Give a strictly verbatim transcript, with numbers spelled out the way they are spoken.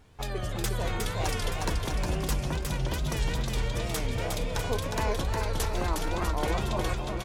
sixteen seconds. And uh, coconut, and I'm doing all of them.